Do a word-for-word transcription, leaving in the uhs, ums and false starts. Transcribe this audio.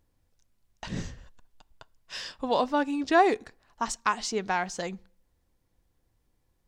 What a fucking joke. That's actually embarrassing.